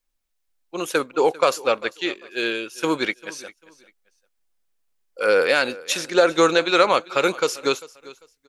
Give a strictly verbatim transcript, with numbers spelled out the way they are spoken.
Bunun sebebi de o kaslardaki e, sıvı birikmesi. E, yani çizgiler görünebilir ama karın kası göz